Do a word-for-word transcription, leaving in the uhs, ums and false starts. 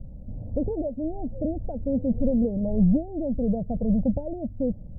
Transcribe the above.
Inclusive, триста тысяч рублей, мол, деньги придется сотруднику полиции.